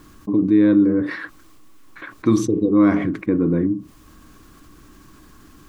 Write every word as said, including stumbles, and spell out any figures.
دي اللي تبسط الواحد كده دايما.